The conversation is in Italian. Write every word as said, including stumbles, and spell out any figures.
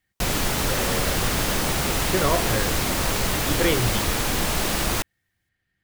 eh, però eh, ti prendi